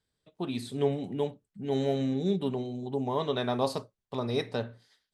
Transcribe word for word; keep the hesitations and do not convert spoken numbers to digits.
Por isso, num, num, num mundo, num mundo humano, né, na nossa planeta.